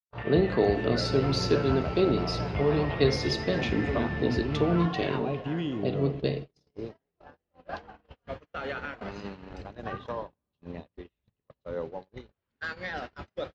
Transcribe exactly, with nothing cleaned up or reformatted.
Lincoln also received an opinion supporting his suspension from his Attorney General, Edward Bates. Kepercayaan. Hmm, karena itu punya dipercaya wong iki angel abot